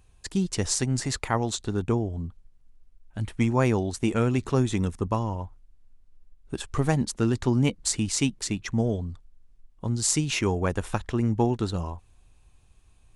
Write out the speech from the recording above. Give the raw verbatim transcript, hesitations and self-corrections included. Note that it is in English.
Skeeter sings his carols to the dawn, and bewails the early closing of the bar, that prevents the little nips he seeks each morn, on the seashore where the fatling boarders are.